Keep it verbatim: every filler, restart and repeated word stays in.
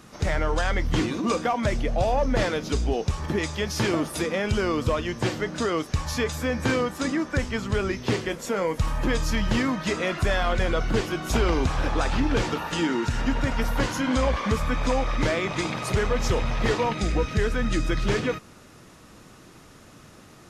Panoramic view, look, I'll make it all manageable. Pick and choose, sit and lose, all you different crews, chicks and dudes who you think is really kicking tunes. Picture you getting down in a picture tube, like you lit the fuse. You think it's fictional, mystical, maybe spiritual. Hero who appears in you to clear your